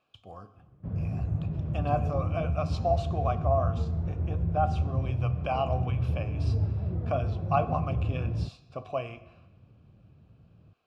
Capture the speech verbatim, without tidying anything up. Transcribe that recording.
sport. And, and at a, a small school like ours, it, it, that's really the battle we face, because I want my kids to play